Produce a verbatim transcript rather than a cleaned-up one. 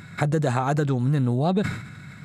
حددها عدد من النواب